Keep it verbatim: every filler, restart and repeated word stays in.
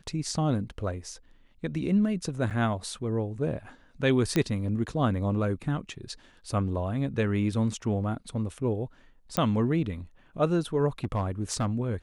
silent place, yet the inmates of the house were all there. They were sitting and reclining on low couches, some lying at their ease on straw mats on the floor, some were reading, others were occupied with some work